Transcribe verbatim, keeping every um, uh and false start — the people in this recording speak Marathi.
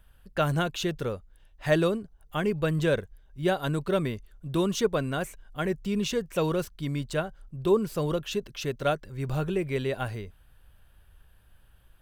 कान्हा क्षेत्र, हॅलोन आणि बंजर या अनुक्रमे दोनशे पन्नास आणि तीनशे चौरस किमीच्या दोन संरक्षित क्षेत्रात विभागले गेले आहे.